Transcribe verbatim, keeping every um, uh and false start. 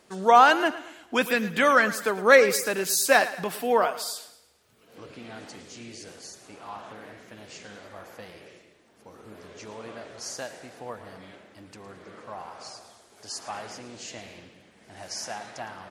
Run with endurance the race that is set before us. Looking unto Jesus, the author and finisher of our faith, for who the joy that was set before him endured the cross, despising the shame, and has sat down